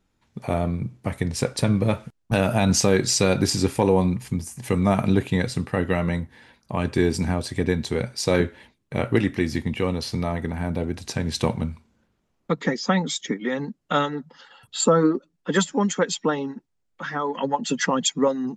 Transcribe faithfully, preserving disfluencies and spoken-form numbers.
um, back in September. Uh, and so it's uh, this is a follow-on from from that and looking at some programming ideas and how to get into it. So uh, really pleased you can join us. And now I'm going to hand over to Tony Stockman. Okay, thanks, Julian. Um, so I just want to explain how I want to try to run